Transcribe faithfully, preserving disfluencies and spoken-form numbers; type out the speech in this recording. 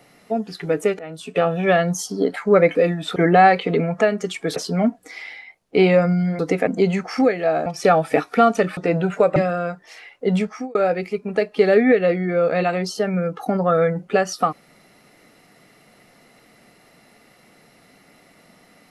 parce que bah, tu sais, t'as une super vue à Annecy et tout, avec elle, sur le lac, les montagnes, tu peux facilement. Et, euh, et du coup, elle a commencé à en faire plainte, elle foutait deux fois par euh, et du coup, euh, avec les contacts qu'elle a eu, elle a eu, euh, elle a réussi à me prendre euh, une place, enfin,